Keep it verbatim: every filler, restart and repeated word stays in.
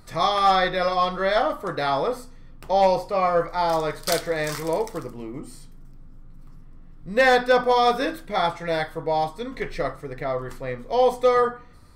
Ty Dellandrea for Dallas. All-Star of Alex Pietrangelo for the Blues. Net deposits, Pastrnak for Boston. Tkachuk for the Calgary Flames. All-Star.